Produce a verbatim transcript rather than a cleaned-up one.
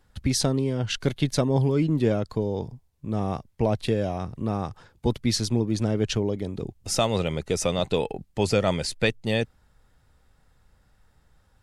podpísaný a škrtiť sa mohlo inde ako na plate a na podpise zmluvy s najväčšou legendou. Samozrejme, keď sa na to pozeráme spätne,